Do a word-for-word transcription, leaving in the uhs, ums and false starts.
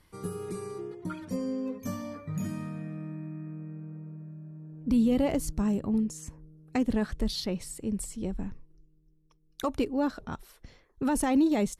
Die Here is by ons, uit Rigters ses en sewe. Op die oog af was hy nie juist